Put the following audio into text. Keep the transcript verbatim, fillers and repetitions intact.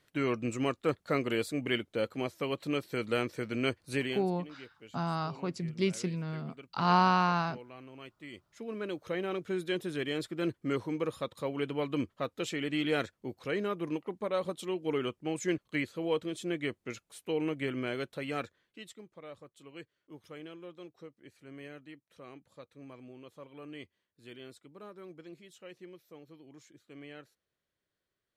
dördünji martda Kongressiň birlikdäki maslahatyna sözlän sözüni Zelenskiň gepleşigi. А, хоть длительную. А, şuň men Ukrainanyň prezidenti Zelenskiňden möhüm bir hat kabul edip aldym. Hatda şeýle diýilýär. Ukraina durnukly parahatçylygy goýlatmak üçin gysga wagtyň içinde gepleşik stoluna gelmäge taýýar. Hiç kim parahatçylygy Ukrainalılardan köp islemeýär diýip Trump hatyň mazmunyna sargylany. Zelenski bir adam biziň hiç gaýtymyz soňsuz uruş islemeýär.